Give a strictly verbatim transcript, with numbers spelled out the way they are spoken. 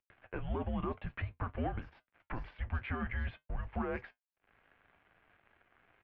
and level it up to peak performance from superchargers, roof racks,